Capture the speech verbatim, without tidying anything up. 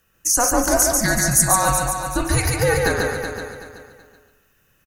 Several guest appearances on The Pink Panther.